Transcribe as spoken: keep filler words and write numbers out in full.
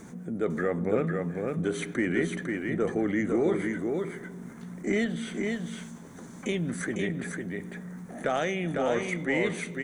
The Brahman, the, Brahman, the Spirit, the, Spirit, the Holy the Ghost, Holy Ghost is, is infinite. infinite. Time, Time or space, or space